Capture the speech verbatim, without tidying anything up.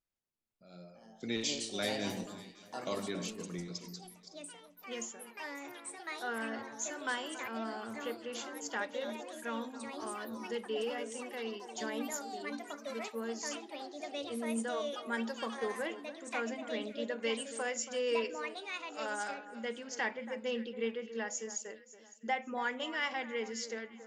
uh, finish line and audience opening. Yes, sir. Yes, sir. Uh, so my, uh, so my uh, preparation started from uh, the day I think I joined school, which was in the month of October twenty twenty, the very first day uh, that you started with the integrated classes, sir. That morning I had registered.